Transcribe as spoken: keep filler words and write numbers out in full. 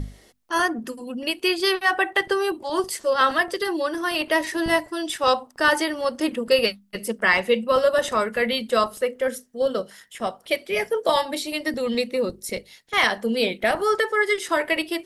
আহ দুর্নীতির যে ব্যাপারটা তুমি বলছো, আমার যেটা মনে হয় এটা আসলে এখন সব কাজের মধ্যে ঢুকে গেছে, প্রাইভেট বলো বা সরকারি জব সেক্টর বলো, সব ক্ষেত্রে এখন কম বেশি কিন্তু দুর্নীতি হচ্ছে। হ্যাঁ, তুমি এটা বলতে পারো যে সরকারি ক্ষেত্রে